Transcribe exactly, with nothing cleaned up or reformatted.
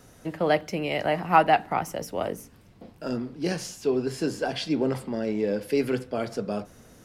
and collecting it, like how that process was. Um, yes, so this is actually one of my uh, favorite parts about